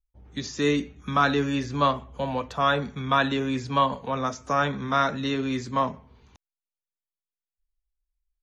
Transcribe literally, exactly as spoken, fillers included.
You say malheureusement one more time. Malheureusement one last time. Malheureusement.